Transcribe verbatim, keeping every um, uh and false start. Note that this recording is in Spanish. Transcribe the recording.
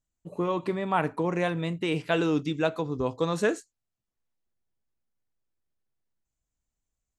Un juego que me marcó realmente es Call of Duty Black Ops dos. ¿Conoces?